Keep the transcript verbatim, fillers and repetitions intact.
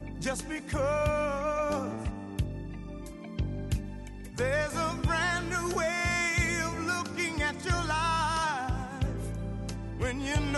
Just because there's a brand new way of looking at your life when you know